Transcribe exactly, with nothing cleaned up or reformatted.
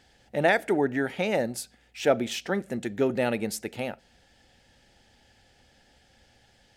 And afterward your hands shall be strengthened to go down against the camp.